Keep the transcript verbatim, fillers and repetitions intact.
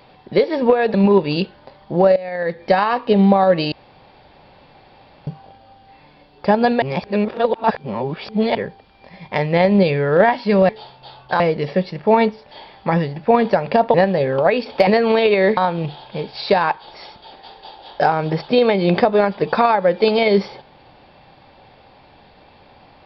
This is where the movie where Doc and Marty tell them and then they rush away. Uh, they switch the points. Marty switches the points on couple. And then they race. And then later, um, it shot um the steam engine coupling onto the car. But the thing is,